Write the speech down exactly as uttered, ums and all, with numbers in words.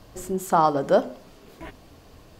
sağladı.